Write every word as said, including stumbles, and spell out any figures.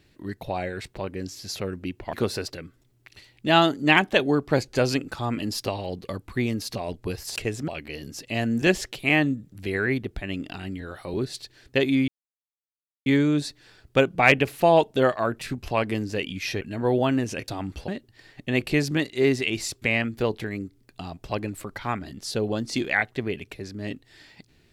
requires plugins to sort of be part of the ecosystem. Now, not that WordPress doesn't come installed or pre-installed with Kismet plugins, and this can vary depending on your host that you use, but by default, there are two plugins that you should. Number one is Akismet, and Akismet is a spam filtering uh, plugin for comments. So once you activate Akismet,